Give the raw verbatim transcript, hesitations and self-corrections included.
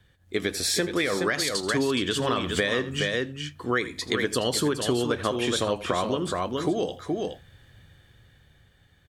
If it's a simply, if it's a, simply a REST tool, you just want to veg, veg, great. great. If it's also if it's a tool also that helps you solve problems, problems, cool, cool.